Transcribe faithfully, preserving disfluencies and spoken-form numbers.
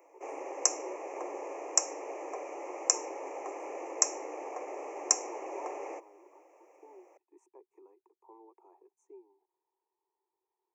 To speculate upon what I had seen.